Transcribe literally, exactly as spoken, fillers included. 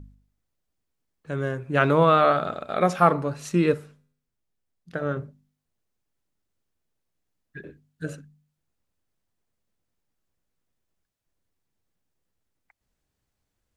تمام، يعني هو راس حربة سي اف. تمام. بس.